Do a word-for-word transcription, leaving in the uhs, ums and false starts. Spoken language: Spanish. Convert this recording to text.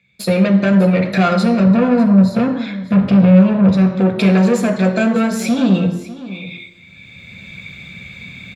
Estoy inventando mercados en otro monstruo, porque le digo, o sea, ¿por qué las está tratando así?